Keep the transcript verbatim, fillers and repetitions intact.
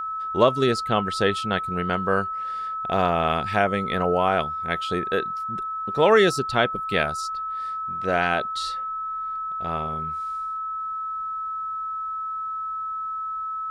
Loveliest conversation I can remember uh, having in a while, actually. It, Gloria is a type of guest that um,